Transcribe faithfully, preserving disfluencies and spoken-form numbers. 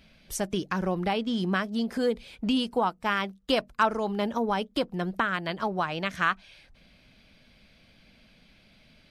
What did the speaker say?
สติอารมณ์ได้ดีมากยิ่งขึ้นดีกว่าการเก็บอารมณ์นั้นเอาไว้เก็บน้ำตานั้นเอาไว้นะคะ